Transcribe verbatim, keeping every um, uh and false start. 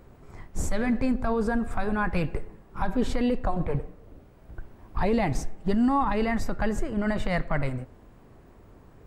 Seventeen thousand five not eight officially counted islands, ఎన్నో ఐలాండ్స్తో కలిసి Indonesia ఏర్పాటైంది.